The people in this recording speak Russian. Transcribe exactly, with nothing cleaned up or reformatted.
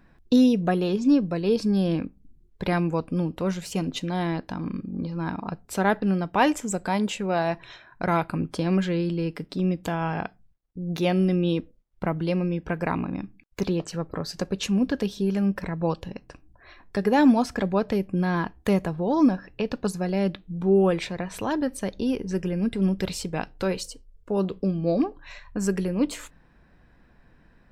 И болезни, болезни прям вот, ну, тоже все, начиная там, не знаю, от царапины на пальце, заканчивая раком тем же или какими-то генными проблемами и программами. Третий вопрос. Это почему тета-хилинг работает? Когда мозг работает на тета-волнах, это позволяет больше расслабиться и заглянуть внутрь себя, то есть под умом заглянуть в